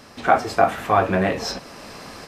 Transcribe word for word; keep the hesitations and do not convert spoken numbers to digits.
Practice that for five minutes.